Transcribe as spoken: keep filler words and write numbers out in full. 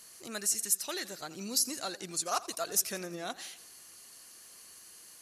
Ich meine, das ist das Tolle daran. Ich muss, nicht alle, ich muss überhaupt nicht alles können, ja.